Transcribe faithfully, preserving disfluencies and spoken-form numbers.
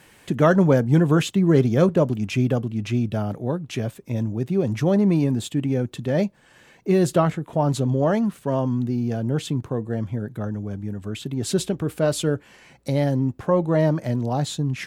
To Gardner Webb University Radio, W G W G dot org. Jeff N. with you. And joining me in the studio today is Doctor Kwanzaa Moring from the uh, nursing program here at Gardner Webb University, assistant professor and program and licensure